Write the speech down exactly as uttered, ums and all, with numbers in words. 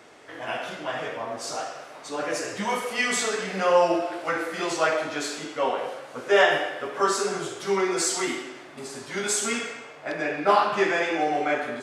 and I keep my hip on this side. So like I said, do a few so that you know what it feels like to just keep going. But then, the person who's doing the sweep needs to do the sweep and then not give any more momentum.